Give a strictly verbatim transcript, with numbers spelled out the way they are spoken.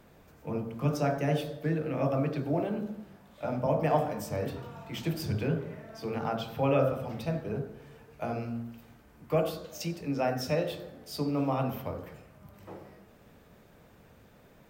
Und Gott sagt, ja, ich will in eurer Mitte wohnen, ähm, baut mir auch ein Zelt, die Stiftshütte, so eine Art Vorläufer vom Tempel. Ähm, Gott zieht in sein Zelt zum Nomadenvolk.